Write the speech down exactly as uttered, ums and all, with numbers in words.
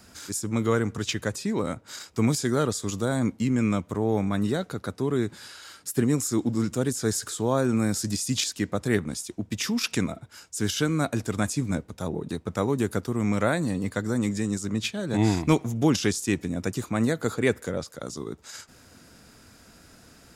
Если мы говорим про Чикатило, то мы всегда рассуждаем именно про маньяка, который стремился удовлетворить свои сексуальные, садистические потребности. У Печушкина совершенно альтернативная патология. Патология, которую мы ранее никогда нигде не замечали. Mm. Ну, в большей степени. О таких маньяках редко рассказывают.